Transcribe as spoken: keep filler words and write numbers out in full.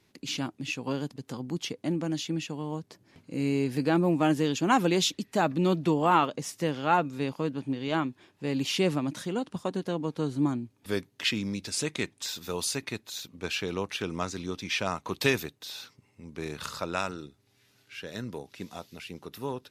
אישה משוררת בתרבות שאין בה נשים משוררות, וגם במובן הזה היא ראשונה, אבל יש איתה בנות דורר, אסתר רב ויכולת בת מרים ואלישבע, מתחילות פחות או יותר באותו זמן. וכשהיא מתעסקת ועוסקת בשאלות של מה זה להיות אישה, כותבת בחלל שאין בו כמעט נשים כותבות,